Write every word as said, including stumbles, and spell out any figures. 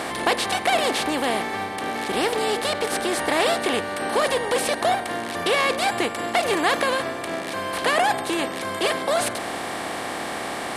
почти коричневая. Древние египетские строители ходят босиком и одеты одинаково в короткие и узкие